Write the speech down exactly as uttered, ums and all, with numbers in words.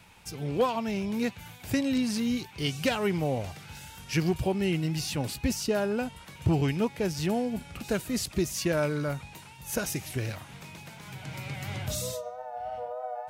Warning, Thin Lizzy et Gary Moore. Je vous promets une émission spéciale pour une occasion tout à fait spéciale. Ça c'est clair.